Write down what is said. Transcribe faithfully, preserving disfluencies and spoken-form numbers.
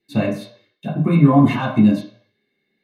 sites to upgrade your own happiness